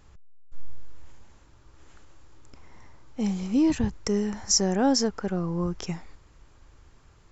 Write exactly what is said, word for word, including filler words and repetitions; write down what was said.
эльвира т зараза караоке